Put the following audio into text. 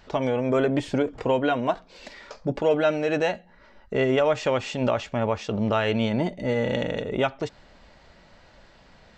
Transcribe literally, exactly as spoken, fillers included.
tutamıyorum. Böyle bir sürü problem var. Bu problemleri de e, yavaş yavaş şimdi aşmaya başladım daha yeni yeni. E, yaklaşık